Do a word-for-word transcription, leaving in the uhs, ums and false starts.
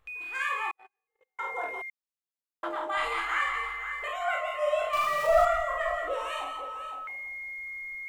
ทำไมอ่ะ